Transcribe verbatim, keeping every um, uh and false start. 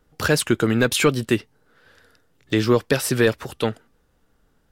presque comme une absurdité. Les joueurs persévèrent pourtant.